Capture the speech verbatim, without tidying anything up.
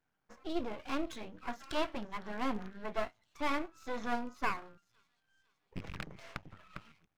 either entering or escaping at the rim with a ten sizzling sounds.